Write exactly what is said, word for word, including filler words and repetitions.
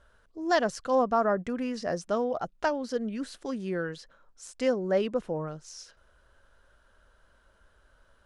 Let us go about our duties as though a thousand useful years still lay before us.